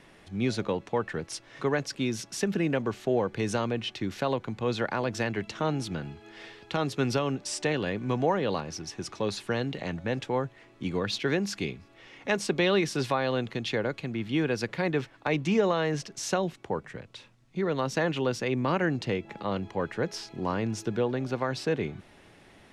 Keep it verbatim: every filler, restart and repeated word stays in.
musical portraits. Gorecki's Symphony Number four pays homage to fellow composer Alexander Tansman. Tansman's own Stele memorializes his close friend and mentor, Igor Stravinsky. And Sibelius's Violin Concerto can be viewed as a kind of idealized self-portrait. Here in Los Angeles, a modern take on portraits lines the buildings of our city.